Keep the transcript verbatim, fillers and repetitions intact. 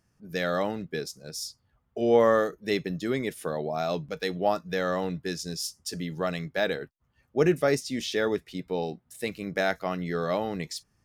their own business, or they've been doing it for a while, but they want their own business to be running better. What advice do you share with people thinking back on your own experience